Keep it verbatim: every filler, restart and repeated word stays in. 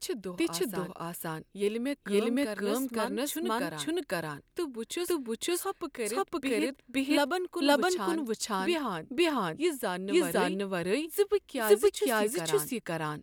چھِ دۄہ آسان ییٚلہِ مےٚ کٲم کرنس من چھُنہٕ کران تہٕ بہٕ چھُس ژھۄپہٕ کٔرتھ بِہِتھ لبن کُن وٕچھان بیہان یہِ زاننہٕ ورٲے زِ بہٕ کیازِ چھُس یہِ کران۔